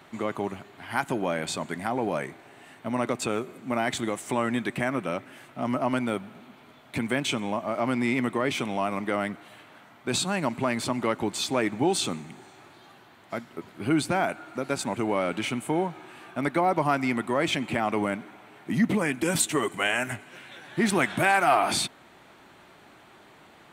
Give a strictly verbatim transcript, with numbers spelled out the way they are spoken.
a guy called Hathaway or something, Halloway. And when I got to, when I actually got flown into Canada, um, I'm in the convention, I'm in the immigration line, and I'm going, they're saying I'm playing some guy called Slade Wilson. I, who's that? that? That's not who I auditioned for. And the guy behind the immigration counter went, are you playing Deathstroke, man? He's like badass.